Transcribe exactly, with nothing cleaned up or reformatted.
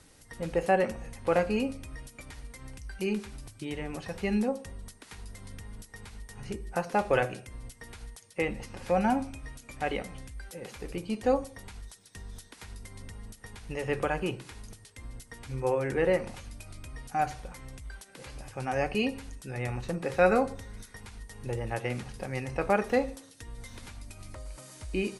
Empezar por aquí y iremos haciendo así hasta por aquí. En esta zona haríamos este piquito. Desde por aquí volveremos hasta esta zona de aquí donde habíamos empezado. Le llenaremos también esta parte y